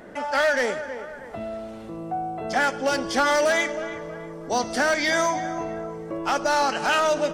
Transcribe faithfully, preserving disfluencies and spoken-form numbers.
thirty. Chaplain Charlie will tell you about how the